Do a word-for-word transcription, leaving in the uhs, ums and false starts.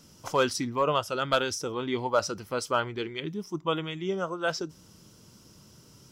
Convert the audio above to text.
رافائل سیلوا رو مثلا برای استقلال یهو وسط فصل برمی‌داری میاری فوتبال ملی، مقدار دست